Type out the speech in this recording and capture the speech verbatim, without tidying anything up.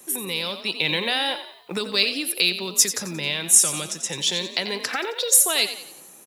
nailed the internet. The way he's able to command so much attention and then kind of just like